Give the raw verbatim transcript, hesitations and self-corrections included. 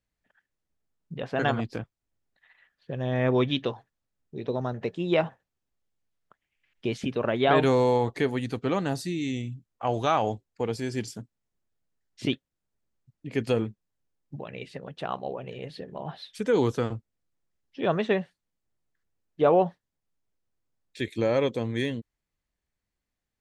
Ya ¿Qué cenamos. comiste? Cené bollito. Bollito con mantequilla, quesito rallado. Pero, ¿qué bollito pelón? Así ahogado, por así decirse. Sí, ¿Y qué tal? buenísimo, chamo, buenísimos. ¿Sí te gusta? Sí, a mí sí. Ya vos. Sí, claro, también.